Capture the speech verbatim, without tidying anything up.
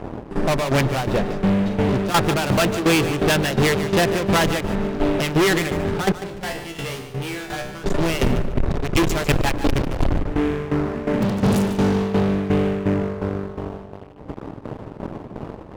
of our wind project. We've talked about a bunch of ways we've done that here at the Sheffield project, and we are going to constantly try to do today near adverse wind, reduce our impact.